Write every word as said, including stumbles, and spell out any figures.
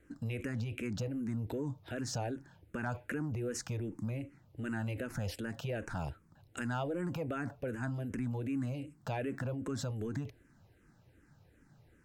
नेताजी के जन्मदिन को हर साल पराक्रम दिवस के रूप में मनाने का फैसला किया था। अनावरण के बाद प्रधानमंत्री मोदी ने कार्यक्रम को संबोधित